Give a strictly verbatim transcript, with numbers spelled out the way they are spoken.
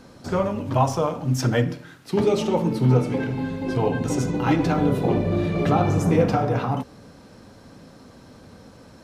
Wasser und Zement, Zusatzstoffe und Zusatzmittel. So, das ist ein Teil davon. Klar, das ist der Teil, der hart